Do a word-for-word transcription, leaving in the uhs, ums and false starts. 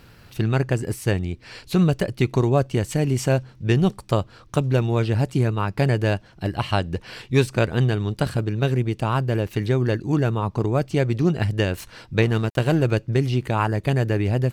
في المركز الثاني، ثم تأتي كرواتيا ثالثة بنقطة قبل مواجهتها مع كندا الأحد. يذكر أن المنتخب المغربي تعادل في الجولة الأولى مع كرواتيا بدون أهداف، بينما تغلبت بلجيكا على كندا بهدف